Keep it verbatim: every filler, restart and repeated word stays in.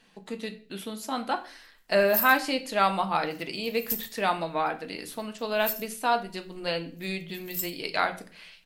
Bu kötü sunsan da e, her şey travma halidir. İyi ve kötü travma vardır. Sonuç olarak biz sadece bunların büyüdüğümüzde artık